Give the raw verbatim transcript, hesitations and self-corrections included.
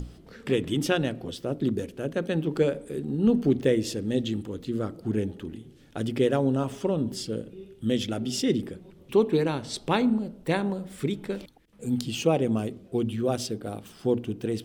Credința ne-a costat libertatea pentru că nu puteai să mergi împotriva curentului. Adică era un afront să mergi la biserică. Totul era spaimă, teamă, frică. Închisoare mai odioasă ca Fortul treisprezece